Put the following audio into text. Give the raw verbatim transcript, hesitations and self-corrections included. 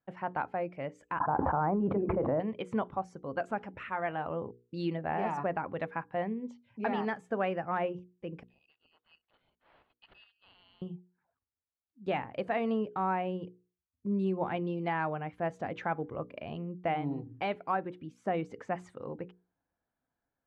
have had that focus at that time. You just couldn't. It's not possible. That's like a parallel universe yeah. where that would have happened. Yeah. I mean, that's the way that I think. Yeah, if only I knew what I knew now when I first started travel blogging, then mm. ev- I would be so successful. Because